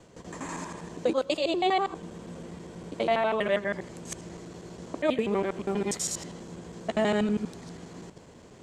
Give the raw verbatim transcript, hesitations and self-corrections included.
Yeah, whatever. Um,